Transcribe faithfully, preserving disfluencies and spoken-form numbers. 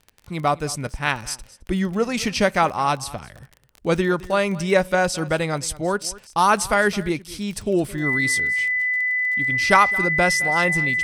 about this in the past, but you really should check out OddsFire. Whether you're playing D F S or betting on sports, OddsFire should be a key tool for your research. You can shop for the best lines in each